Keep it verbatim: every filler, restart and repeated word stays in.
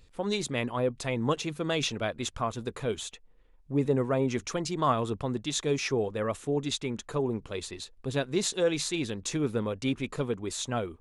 From these men I obtained much information about this part of the coast. Within a range of twenty miles upon the Disko shore there are four distinct coaling places, but at this early season two of them are deeply covered with snow.